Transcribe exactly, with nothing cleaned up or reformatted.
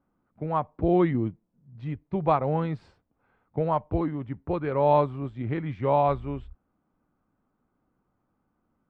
com apoio de tubarões, com apoio de poderosos, de religiosos.